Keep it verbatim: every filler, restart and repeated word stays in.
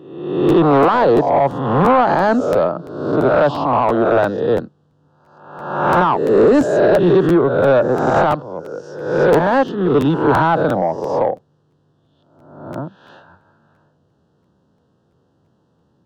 in light of your answer to the question how you blend in. Now, this, let me give you an example of this. So imagine you believe you have an immortal soul.